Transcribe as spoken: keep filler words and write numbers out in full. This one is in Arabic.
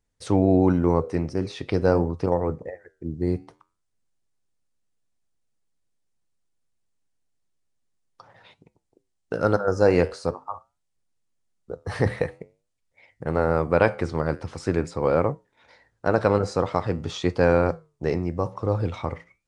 كسول وما بتنزلش كده وتقعد قاعد في البيت. انا زيك صراحة. انا بركز مع التفاصيل الصغيرة. انا كمان الصراحة احب الشتاء لاني بكره الحر.